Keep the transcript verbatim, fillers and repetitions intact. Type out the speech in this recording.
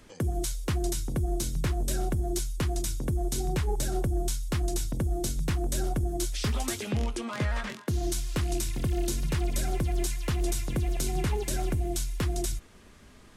She gon' make you move to Miami.